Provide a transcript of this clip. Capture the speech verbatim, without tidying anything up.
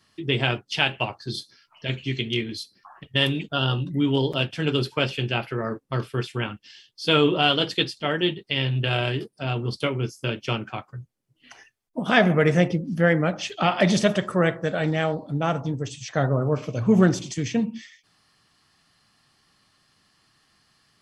they have chat boxes that you can use. And then um, we will uh, turn to those questions after our, our first round. So uh, let's get started, and uh, uh, we'll start with uh, John Cochrane. Well, hi, everybody. Thank you very much. Uh, I just have to correct that I now am not at the University of Chicago. I work for the Hoover Institution.